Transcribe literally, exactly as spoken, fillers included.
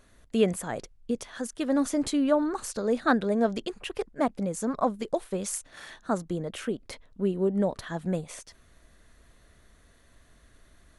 The insight it has given us into your masterly handling of the intricate mechanism of the office has been a treat we would not have missed.